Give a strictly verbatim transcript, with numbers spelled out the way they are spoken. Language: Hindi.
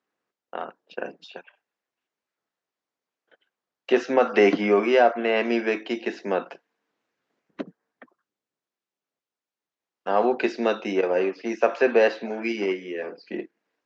अच्छा अच्छा। किस्मत देखी होगी आपने, एमी विर्क की किस्मत। हाँ वो किस्मत ही है भाई, उसकी सबसे बेस्ट मूवी यही है उसकी।